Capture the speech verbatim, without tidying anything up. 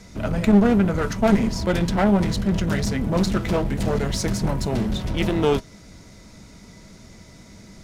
and they can live into their twenties, but in Taiwanese pigeon racing, most are killed before they're six months old. Even those